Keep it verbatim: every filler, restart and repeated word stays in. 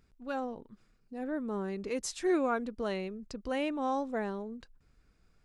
Well, never mind. It's true I'm to blame, to blame all round.